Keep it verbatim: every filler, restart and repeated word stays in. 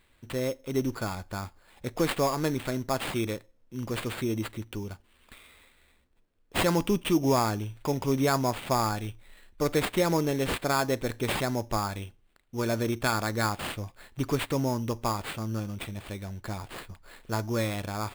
ed educata, e questo a me mi fa impazzire in questo stile di scrittura. Siamo tutti uguali, concludiamo affari, protestiamo nelle strade perché siamo pari. Vuoi la verità, ragazzo? Di questo mondo pazzo a noi non ce ne frega un cazzo. La guerra, la